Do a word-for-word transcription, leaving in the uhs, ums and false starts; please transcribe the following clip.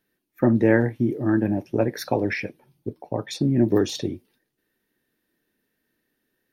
From there he earned an athletic scholarship with Clarkson University.